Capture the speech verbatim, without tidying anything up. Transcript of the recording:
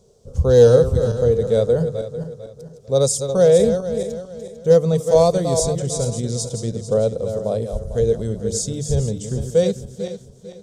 Prayer, if we can pray together. Let us pray. Dear Heavenly Father, you sent your Son Jesus to be the bread of life. Pray that we would receive him in true faith